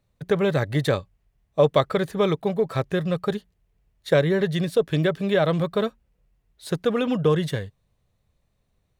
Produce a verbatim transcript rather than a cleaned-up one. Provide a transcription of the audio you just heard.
ଯେତେବେଳେ ରାଗିଯାଅ ଆଉ ପାଖରେ ଥିବା ଲୋକଙ୍କୁ ଖାତିର ନକରି ଚାରିଆଡ଼େ ଜିନିଷ ଫିଙ୍ଗାଫିଙ୍ଗି ଆରମ୍ଭ କର, ସେତେବେଳେ ମୁଁ ଡରିଯାଏ।